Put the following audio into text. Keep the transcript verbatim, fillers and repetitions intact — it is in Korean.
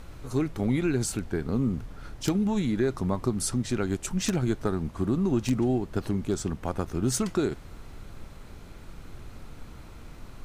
그걸 동의를 했을 때는 정부 일에 그만큼 성실하게 충실하겠다는 그런 의지로 대통령께서는 받아들였을 거예요.